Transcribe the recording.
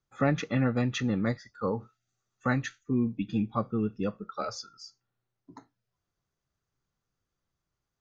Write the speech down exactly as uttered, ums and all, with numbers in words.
French intervention in Mexico, French food became popular with the upper classes.